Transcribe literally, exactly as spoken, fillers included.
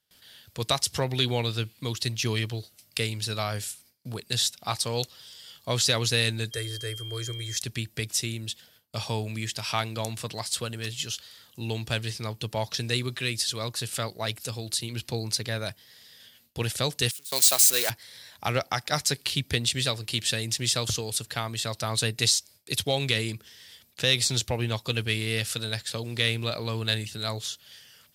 But that's probably one of the most enjoyable games that I've witnessed at all. Obviously, I was there in the days of David Moyes when we used to beat big teams at home. We used to hang on for the last twenty minutes, just lump everything out the box. And they were great as well because it felt like the whole team was pulling together. But it felt different on Saturday. I, I, I had to keep pinching myself and keep saying to myself, sort of calm myself down, say, this, it's one game. Ferguson's probably not going to be here for the next home game, let alone anything else.